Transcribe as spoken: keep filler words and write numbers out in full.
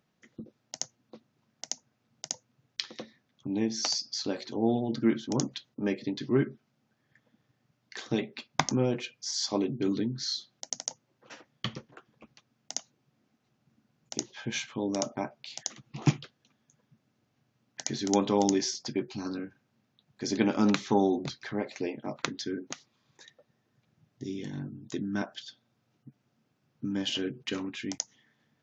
On this, select all the groups we want, make it into group, click merge solid buildings, you push pull that back because we want all this to be planar, because they're going to unfold correctly up into the, um, the mapped measured geometry.